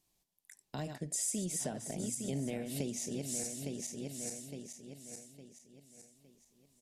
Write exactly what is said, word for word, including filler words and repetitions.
I could see something in their faces.